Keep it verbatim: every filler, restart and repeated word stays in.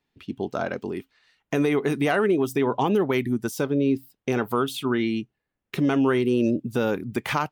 people died, I believe. And they the irony was they were on their way to the seventieth anniversary commemorating the the cot